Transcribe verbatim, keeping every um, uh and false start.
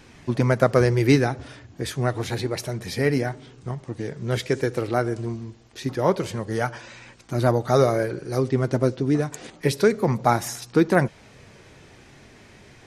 última etapa de mi vida es una cosa así bastante seria, ¿no? Porque no es que te trasladen de un sitio a otro, sino que ya estás abocado a la última etapa de tu vida. Estoy con paz, estoy tranquilo.